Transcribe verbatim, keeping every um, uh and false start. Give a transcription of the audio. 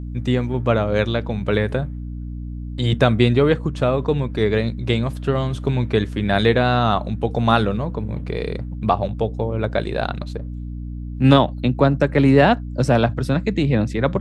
un tiempo para verla completa. Y también yo había escuchado como que Gra- Game of Thrones, como que el final era un poco malo, ¿no? Como que bajó un poco la calidad, no sé. No, en cuanto a calidad, o sea, las personas que te dijeron si era por